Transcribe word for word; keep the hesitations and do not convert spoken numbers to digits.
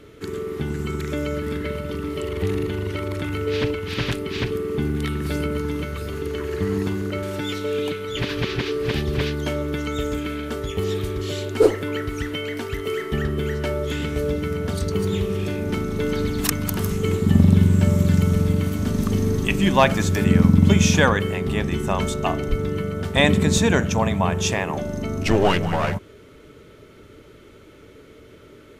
If you like this video, please share it and give the thumbs up. And consider joining my channel. Join my